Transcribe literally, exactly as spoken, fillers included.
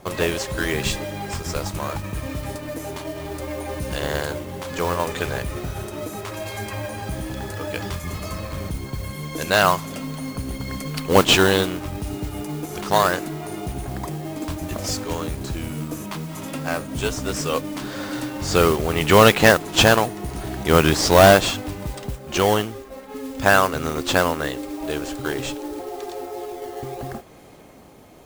on Davis Creation, since that's mine. And join on Connect. Okay. And now, once you're in the client, it's going to have just this up. So when you join a channel, you want to do slash join pound and then the channel name, Davis Creation.